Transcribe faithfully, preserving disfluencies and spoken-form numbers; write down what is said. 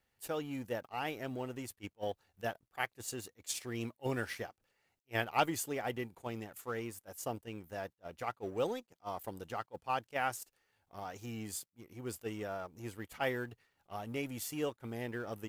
tell you that I am one of these people that practices extreme ownership. And obviously, I didn't coin that phrase. That's something that uh, Jocko Willink uh, from the Jocko podcast. Uh, he's he was the uh, he's retired uh, Navy SEAL commander of the